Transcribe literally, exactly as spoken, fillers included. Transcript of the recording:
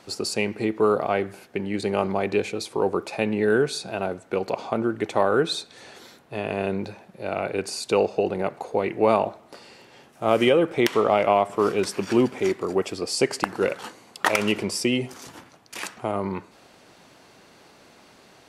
It's the same paper I've been using on my dishes for over ten years, and I've built a hundred guitars, and uh, it's still holding up quite well. Uh, the other paper I offer is the blue paper, which is a sixty grit, and you can see um,